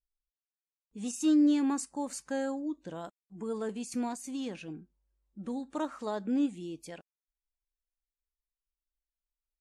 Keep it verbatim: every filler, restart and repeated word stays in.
Весеннее московское утро было весьма свежим, дул прохладный ветер.